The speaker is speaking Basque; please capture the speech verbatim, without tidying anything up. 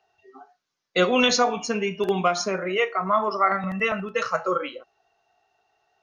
Egun ezagutzen ditugun baserriek hamabosgarren mendean dute jatorria.